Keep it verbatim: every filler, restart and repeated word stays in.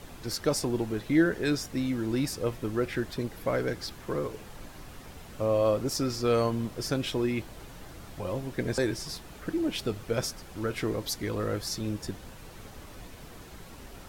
discuss a little bit here is the release of the RetroTink five X Pro. Uh, this is um, essentially, well, what can I say? This is pretty much the best retro upscaler I've seen to